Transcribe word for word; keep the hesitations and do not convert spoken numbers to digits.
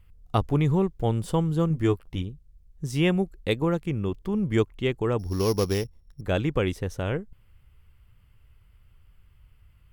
আপুনি হ'ল পঞ্চমজন ব্যক্তি যিয়ে মোক এগৰাকী নতুন ব্যক্তিয়ে কৰা ভুলৰ বাবে গালি পাৰিছে ছাৰ।